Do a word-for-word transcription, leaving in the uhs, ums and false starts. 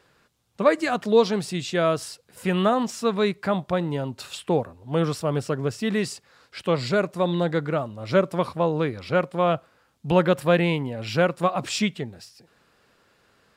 Давайте отложим сейчас финансовый компонент в сторону. Мы уже с вами согласились, что жертва многогранна. Жертва хвалы, жертва благотворения, жертва общительности.